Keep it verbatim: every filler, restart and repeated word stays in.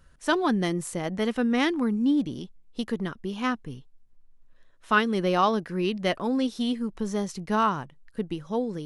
Someone then said that if a man were needy, he could not be happy. Finally, they all agreed that only he who possessed God could be holy